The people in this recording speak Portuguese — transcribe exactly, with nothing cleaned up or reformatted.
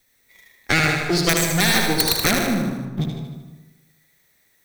Ah, os vacinados são...